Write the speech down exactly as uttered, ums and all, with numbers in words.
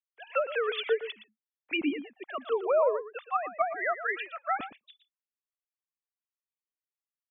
Content restricted. Media that becomes a well defined by your